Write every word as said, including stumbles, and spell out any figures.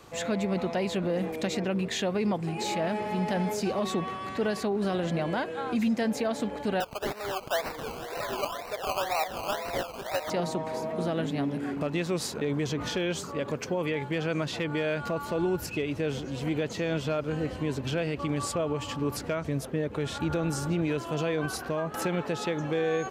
Przychodzimy tutaj, żeby w czasie Drogi Krzyżowej modlić się w intencji osób, które są uzależnione i w intencji osób, które podejmują osób uzależnionych. Pan Jezus, jak bierze krzyż, jako człowiek bierze na siebie to, co ludzkie i też dźwiga ciężar, jakim jest grzech, jakim jest słabość ludzka, więc my jakoś idąc z nimi, rozważając to, chcemy też jakby